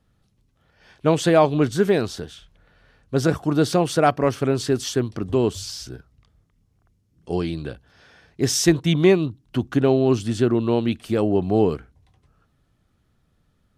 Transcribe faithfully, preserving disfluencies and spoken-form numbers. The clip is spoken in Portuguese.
Não sei algumas desavenças, mas a recordação será para os franceses sempre doce. Ou ainda, esse sentimento que não ouso dizer o nome e que é o amor.